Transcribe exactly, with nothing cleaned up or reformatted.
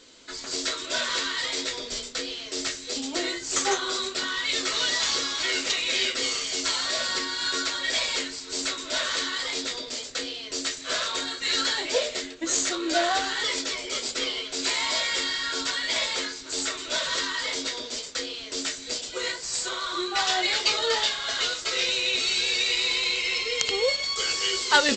I'll be